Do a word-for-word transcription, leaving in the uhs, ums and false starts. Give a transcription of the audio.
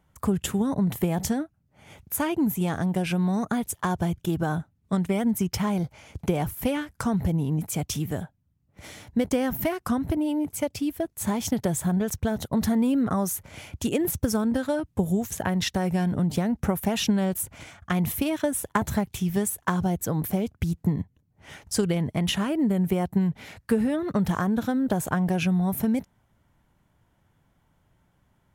Kultur und Werte? Zeigen Sie Ihr Engagement als Arbeitgeber und werden Sie Teil der Fair Company Initiative. Mit der Fair Company Initiative zeichnet das Handelsblatt Unternehmen aus, die insbesondere Berufseinsteigern und Young Professionals ein faires, attraktives Arbeitsumfeld bieten. Zu den entscheidenden Werten gehören unter anderem das Engagement für Mitarbeiter,